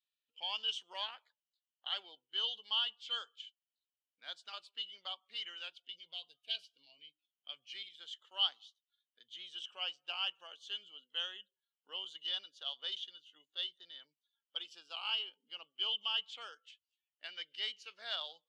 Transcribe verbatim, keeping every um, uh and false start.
Upon this rock, I will build my church. And that's not speaking about Peter. That's speaking about the testimony of Jesus Christ. That Jesus Christ died for our sins, was buried, rose again, and salvation is through faith in him. But he says, I'm going to build my church, and the gates of hell